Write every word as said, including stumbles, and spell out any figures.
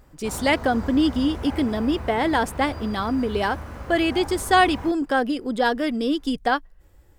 जिसलै कंपनी गी इक नमीं पैह्ल आस्तै इनाम मिलेआ पर एह्दे च साढ़ी भूमिका गी उजागर नेईं कीता,